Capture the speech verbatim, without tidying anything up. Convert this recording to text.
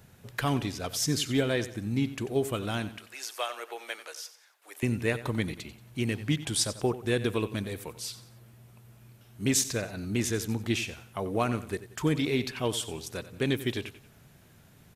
Counties have since realized the need to offer land to these vulnerable members within their community in a bid to support their development efforts. Mister and Missus Mugisha are one of the twenty-eight households that benefited